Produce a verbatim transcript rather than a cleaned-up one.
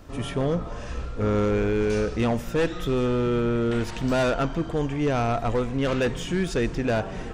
Euh, et en fait, euh, ce qui m'a un peu conduit à, à revenir là-dessus, ça a été la,